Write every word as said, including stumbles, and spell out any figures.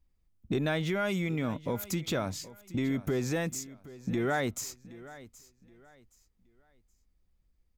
The Nigerian Union of Teachers, they represent the rights